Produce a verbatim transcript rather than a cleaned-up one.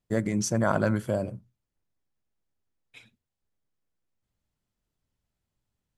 احتياج إنساني عالمي فعلا.